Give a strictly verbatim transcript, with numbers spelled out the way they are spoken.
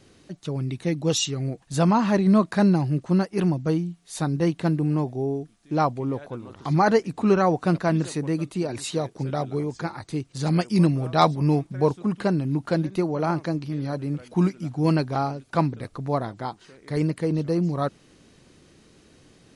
ke wandi kai gwashiyanwo zama harino kanna hunkuna irma bai sandai kan dumno go labo lokol amma da ikulura wa kanka nirse da giti alsiya kunda goyo kan ate zama ina moda buno borkul kan na nukan dite wala hankan gihim yadin kulu igona ga kam da kabora ga kai ne kai ne dai murad